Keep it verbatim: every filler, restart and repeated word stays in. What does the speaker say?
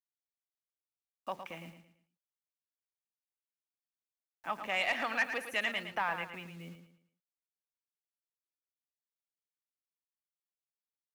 Ok. Ok, è una questione mentale, quindi.